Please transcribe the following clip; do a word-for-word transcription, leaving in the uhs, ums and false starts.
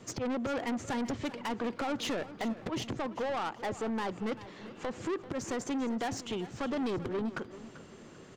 sustainable and scientific agriculture and pushed for Goa as a magnet for food processing industry for the neighboring